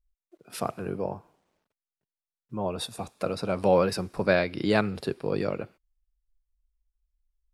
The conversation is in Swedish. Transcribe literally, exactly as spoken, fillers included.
fan det var manusförfattare och sådär var liksom på väg igen typ att göra det.